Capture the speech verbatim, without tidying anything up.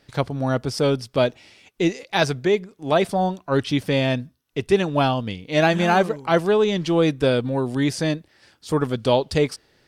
a couple more episodes, but it, as a big lifelong Archie fan, it didn't wow me. And I mean, no. I've I've really enjoyed the more recent sort of adult takes.